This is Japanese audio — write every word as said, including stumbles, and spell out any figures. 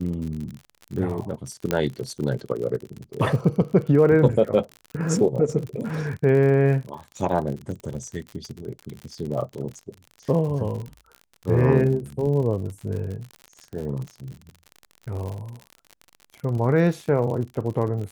うん。で、なんか少ないと少ないとか言われるので。言われるんですか？そうなんですよ。えー、わからない。だったら請求してくれてほしいなと思うんですけど。ああ。えー、そうなんですね。そうなんですよね。いやー、マレーシアは行ったことあるんです